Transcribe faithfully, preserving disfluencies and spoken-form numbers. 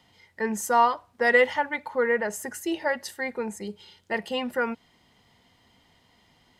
and saw that it had recorded a sixty hertz frequency that came from